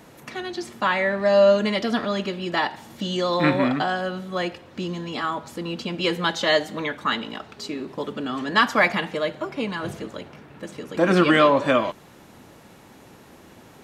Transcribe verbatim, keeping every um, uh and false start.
kind of just fire road, and it doesn't really give you that feel mm-hmm. of like being in the Alps and U T M B as much as when you're climbing up to Col de Bonhomme, and that's where I kind of feel like, okay, now this feels like this feels like that U T M B. Is a real hill.